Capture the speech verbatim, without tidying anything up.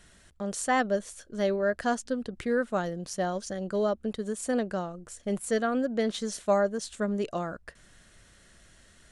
On Sabbaths they were accustomed to purify themselves and go up into the synagogues and sit on the benches farthest from the ark.